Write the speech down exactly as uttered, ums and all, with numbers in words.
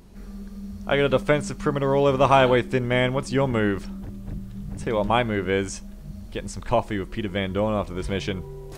I got a defensive perimeter all over the highway, Thin Man. What's your move? I'll tell you what my move is. Getting some coffee with Peter Van Dorn after this mission.